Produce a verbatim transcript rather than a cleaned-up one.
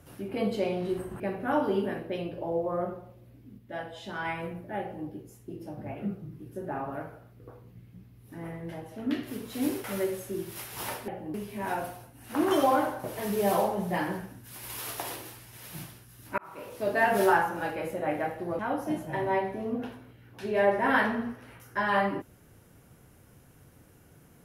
You can change it. You can probably even paint over that shine. I think it's it's okay. Mm-hmm. It's a dollar. And that's for my kitchen. So let's see. We have more and we are almost done. Okay, so that's the last one. Like I said, I got two houses and I think we are done. And